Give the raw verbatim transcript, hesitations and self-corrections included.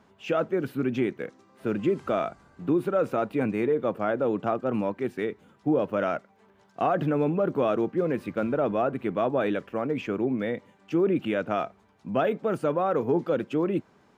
शातिर सुरजीत सुरजीत का दूसरा साथी अंधेरे का फायदा उठाकर मौके से हुआ फरार। आठ नवंबर को आरोपियों ने सिकंदराबाद के बाबा इलेक्ट्रॉनिक शोरूम में चोरी किया था। बाइक पर सवार होकर चोरी